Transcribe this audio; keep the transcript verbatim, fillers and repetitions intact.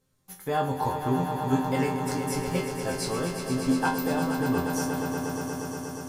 Wärmekopplung wird Elektrizität erzeugt und die Abwärme genutzt.